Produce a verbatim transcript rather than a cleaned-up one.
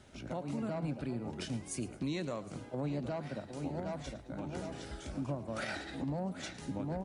Popularni priručnici. Nije dobro. Ovo je dobro. Ovo je dobro. Govora. Moć. Moć.